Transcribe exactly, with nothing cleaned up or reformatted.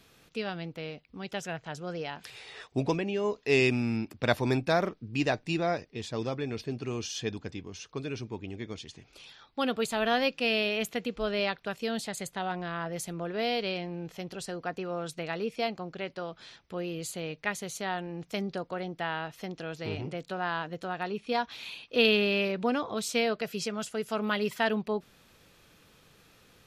Efectivamente. Moitas grazas, bo día. Un convenio eh, para fomentar vida activa e saudable nos centros educativos. Contenos un poquinho, que consiste? Bueno, pois a verdade é que este tipo de actuación xa se estaban a desenvolver en centros educativos de Galicia, en concreto, pois eh, case xan ciento corenta centros de, uh -huh. de, toda, de toda Galicia. Eh, bueno, hoxe o que fixemos foi formalizar un pouco